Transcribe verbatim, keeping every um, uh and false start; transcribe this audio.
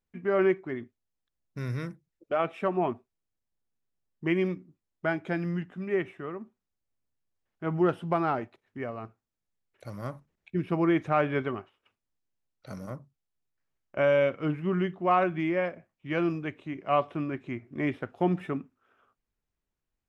bir örnek vereyim. Hı hı. Ve akşam on. Benim ben kendi mülkümde yaşıyorum ve burası bana ait bir alan. Tamam. Kimse burayı taciz edemez. Tamam. Ee, özgürlük var diye yanımdaki, altındaki neyse komşum